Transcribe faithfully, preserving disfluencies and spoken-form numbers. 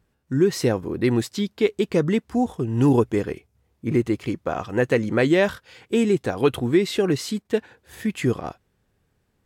Le cerveau des moustiques est câblé pour nous repérer. Il est écrit par Nathalie Mayer et il est à retrouver sur le site Futura.